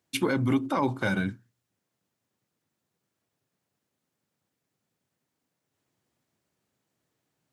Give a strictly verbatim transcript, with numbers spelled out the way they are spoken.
Tipo, é brutal, cara.